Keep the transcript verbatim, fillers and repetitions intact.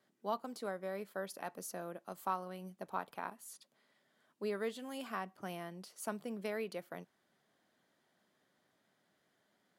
Welcome to our very first episode of Following the Podcast. We originally had planned something very different.